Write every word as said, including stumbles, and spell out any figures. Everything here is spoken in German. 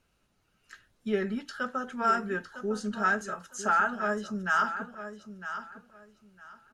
Ihr Liedrepertoire wird großenteils auf zahlreichen nachgebrachten